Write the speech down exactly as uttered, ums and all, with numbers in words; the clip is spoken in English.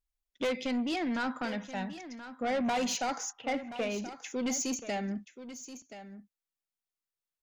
There can be a knock-on effect, whereby shocks cascade through the system.